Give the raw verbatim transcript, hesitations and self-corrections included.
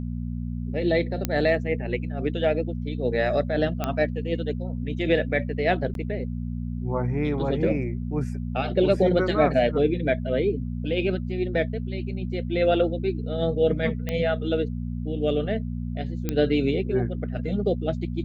भाई लाइट का तो पहले ऐसा ही था, लेकिन अभी तो जाके कुछ ठीक हो गया है। और पहले हम कहाँ बैठते थे, ये तो देखो, नीचे भी बैठते थे यार, धरती पे। वही ये तो वही। सोचो। उस आजकल का उसी कौन में बच्चा ना बैठ रहा है? कोई भी नहीं बैठता भाई। प्ले के बच्चे भी नहीं बैठते। प्ले के नीचे, प्ले वालों को भी गवर्नमेंट ने या मतलब स्कूल वालों ने ऐसी सुविधा दी हुई है कि ऊपर बैठाते हैं उनको, प्लास्टिक की